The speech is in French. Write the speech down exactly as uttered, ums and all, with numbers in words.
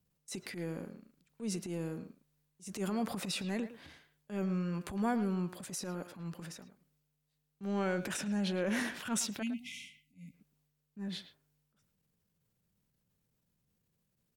c'est que euh, du coup, ils étaient, euh, ils étaient vraiment professionnels. Euh, pour moi, mon professeur, enfin mon professeur, mon euh, personnage euh, principal.